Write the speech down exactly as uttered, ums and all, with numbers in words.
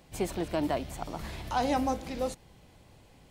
სისხლისგან დაიცალა. აი ამ ადგილას